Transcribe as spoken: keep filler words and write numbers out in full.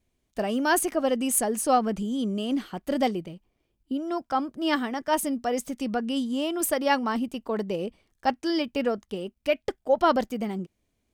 ತ್ರೈಮಾಸಿಕ ವರದಿ ಸಲ್ಸೋ ಅವಧಿ ಇನ್ನೇನ್ ಹತ್ರದಲ್ಲಿದೆ. ಇನ್ನೂ ಕಂಪ್ನಿಯ ಹಣಕಾಸಿನ್ ಪರಿಸ್ಥಿತಿ ಬಗ್ಗೆ ಏನೂ ಸರ್ಯಾಗ್ ಮಾಹಿತಿ ಕೊಡ್ದೇ ಕತ್ಲಲ್ಲಿಟ್ಟಿರೋದ್ಕೆ ಕೆಟ್ಟ್ ಕೋಪ ಬರ್ತಿದೆ ನಂಗೆ.